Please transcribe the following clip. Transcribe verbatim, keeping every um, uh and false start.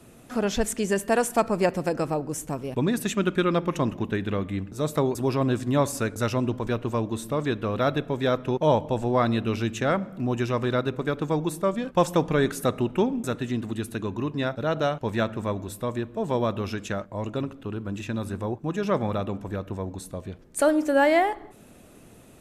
Choroszewski ze Starostwa Powiatowego w Augustowie. Bo my jesteśmy dopiero na początku tej drogi. Został złożony wniosek Zarządu Powiatu w Augustowie do Rady Powiatu o powołanie do życia Młodzieżowej Rady Powiatu w Augustowie. Powstał projekt statutu. Za tydzień dwudziestego grudnia Rada Powiatu w Augustowie powoła do życia organ, który będzie się nazywał Młodzieżową Radą Powiatu w Augustowie. Co mi to daje?